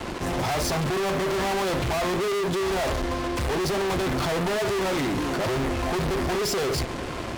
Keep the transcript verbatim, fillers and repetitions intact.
हा संपूर्ण प्रकरणामुळे पालघर जिल्ह्यात पोलिसांमध्ये खळबळच उडाली, कारण खुद्द पोलिसच